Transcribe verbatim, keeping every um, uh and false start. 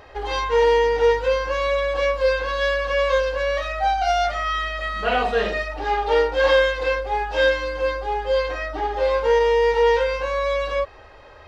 Balancez.